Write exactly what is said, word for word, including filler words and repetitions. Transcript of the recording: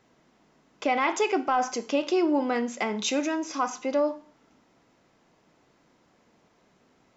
Can I take a bus to K K Women's and Children's Hospital?